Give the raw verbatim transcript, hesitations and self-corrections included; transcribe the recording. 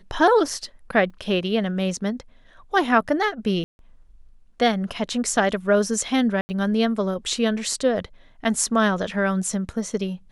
post!" cried Katy in amazement. "Why, how can that be?" Then, catching sight of Rose's handwriting on the envelope, she understood, and smiled at her own simplicity.